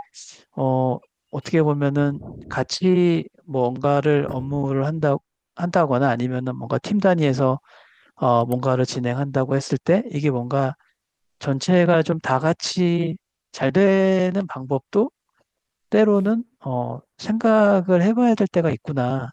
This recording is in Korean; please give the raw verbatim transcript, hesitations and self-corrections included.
어, 어떻게 보면은 같이 뭔가를 업무를 한다, 한다거나 아니면은 뭔가 팀 단위에서 어, 뭔가를 진행한다고 했을 때 이게 뭔가 전체가 좀 다 같이 잘 되는 방법도 때로는 어, 생각을 해봐야 될 때가 있구나.